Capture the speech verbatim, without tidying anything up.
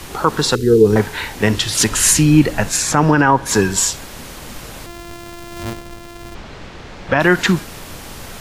purpose of your life than to succeed at someone else's. Better to